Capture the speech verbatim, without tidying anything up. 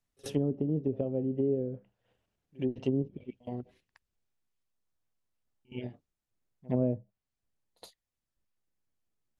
se vient au tennis de faire valider euh, le tennis. Ouais. Ouais. Ouais.